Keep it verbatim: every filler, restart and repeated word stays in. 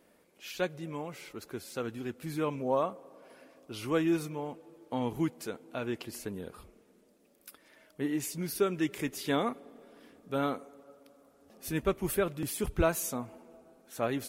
chaque dimanche, parce que ça va durer plusieurs mois, joyeusement en route avec le Seigneur. Et si nous sommes des chrétiens, ben, ce n'est pas pour faire du surplace. Ça arrive